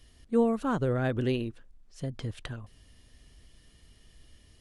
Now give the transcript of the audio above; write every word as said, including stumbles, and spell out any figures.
"Your father, I believe," said Tifto.